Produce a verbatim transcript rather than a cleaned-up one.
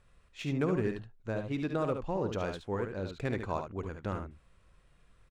She noted that he did not apologize for it as Kennicott would have done.